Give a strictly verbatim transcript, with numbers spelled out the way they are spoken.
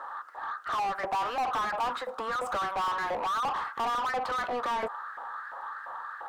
Hi everybody, I've got a bunch of deals going on right now, and I wanted to let you guys